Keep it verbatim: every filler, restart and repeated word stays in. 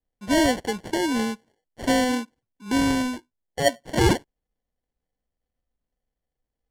will continue to be attacked.